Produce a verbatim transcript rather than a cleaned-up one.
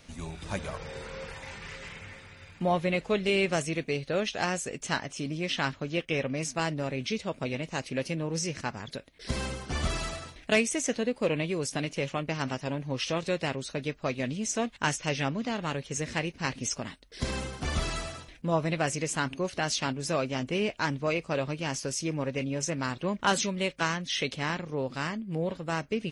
معاون کل وزیر بهداشت از تعطیلی شهرهای قرمز و نارنجی تا پایان تعطیلات نوروزی خبر داد. رئیس ستاد کرونای استان تهران به هموطنان هشدار داد در روزهای پایانی سال از تجمع در مراکز خرید پرهیز کنند. معاون وزیر سمت گفت از چند روز آینده انواع کالاهای اساسی مورد نیاز مردم از جمله قند، شکر، روغن، مرغ و به